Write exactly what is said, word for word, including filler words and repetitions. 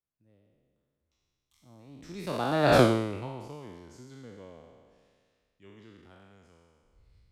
네. 어, 둘이서 만나야. 스즈메가 여기저기 다니면서